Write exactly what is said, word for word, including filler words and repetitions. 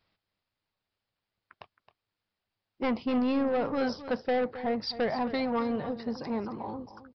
And he knew what was the fair price for every one of his animals.